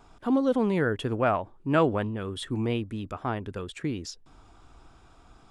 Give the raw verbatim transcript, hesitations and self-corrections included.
Come a little nearer to the well. No one knows who may be behind those trees.